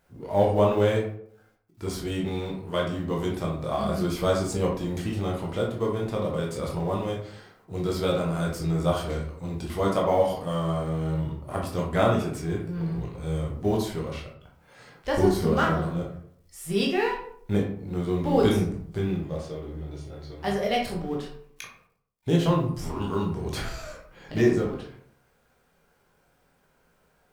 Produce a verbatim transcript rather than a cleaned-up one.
auch One-Way. Deswegen, weil die überwintern da. Also ich weiß jetzt nicht, ob die in Griechenland komplett überwintern, aber jetzt erstmal One-Way. Und das wäre dann halt so eine Sache. Und ich wollte aber auch, äh, habe ich noch gar nicht erzählt, mhm. äh, Bootsführerschein. Das musst du machen? Ne? Segel? Nee, nur so ein Binnen, Binnenwasser, wie man das nennt. So. Also Elektroboot? Nee, schon ein Boot. Nee, so.